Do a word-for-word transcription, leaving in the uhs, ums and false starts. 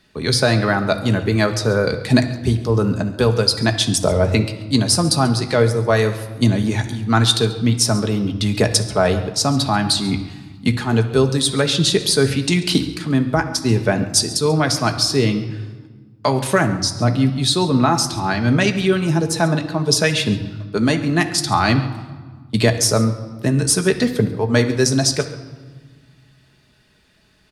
What you're saying around that, you know, being able to connect people and, and build those connections, though, I think, you know, sometimes it goes the way of, you know, you you manage to meet somebody and you do get to play, but sometimes you you kind of build these relationships. So if you do keep coming back to the events, it's almost like seeing old friends. Like you, you saw them last time and maybe you only had a ten minute conversation, but maybe next time you get something that's a bit different, or maybe there's an escalation.